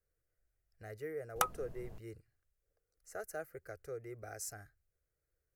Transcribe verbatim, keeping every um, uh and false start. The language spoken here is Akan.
Nigeria na wato de bien. South Africa to de basa.